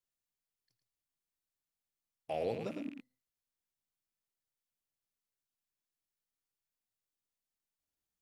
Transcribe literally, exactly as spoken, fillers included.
All of them?